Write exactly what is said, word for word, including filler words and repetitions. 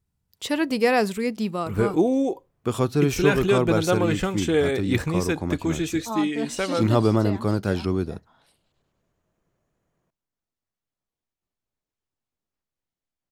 چرا دیگر از روی دیوارها؟ او به خاطر شغل کار بر سر یک فیلم حتی یک کار رو کمک نشد. اینها به من امکان تجربه داد.